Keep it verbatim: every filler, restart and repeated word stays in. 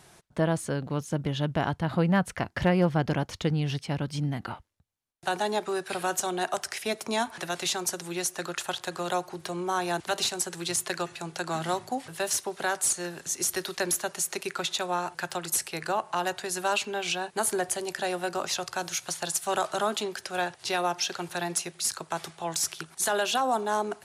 Teraz głos zabierze Beata Chojnacka, krajowa doradczyni życia rodzinnego. Badania były prowadzone od kwietnia dwa tysiące dwudziestego czwartego roku do maja dwa tysiące dwudziestego piątego roku we współpracy z Instytutem Statystyki Kościoła Katolickiego, ale tu jest ważne, że na zlecenie Krajowego Ośrodka Duszpasterstwa Rodzin, które działa przy Konferencji Episkopatu Polski. Zależało nam